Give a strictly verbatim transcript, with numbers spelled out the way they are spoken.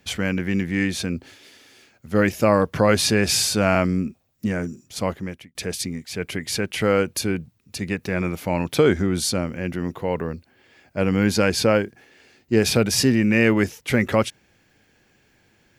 this round of interviews and a very thorough process, um, you know, psychometric testing, et cetera, et cetera, to, to get down to the final two, who was um, Andrew McQualter and Adam Yze. So, yeah, so to sit in there with Trent Cotchin,